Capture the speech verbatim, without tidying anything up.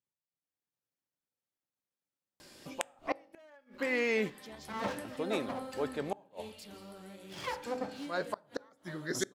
Ai tempi! Antonino, vuoi che muovo? Ma è fantastico che sei